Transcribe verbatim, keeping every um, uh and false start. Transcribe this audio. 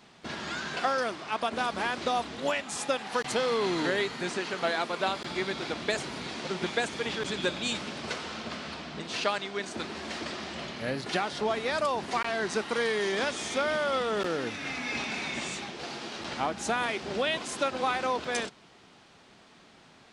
Earl Abadam handoff. Winston for two. Great decision by Abadam to give it to the best, one of the best finishers in the league, in Shawnee Winston. As Joshua Yero fires a three. Yes, sir. Outside, Winston wide open.